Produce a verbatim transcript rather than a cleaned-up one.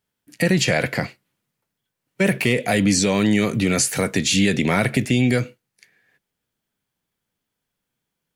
E ricerca. Perché hai bisogno di una strategia di marketing?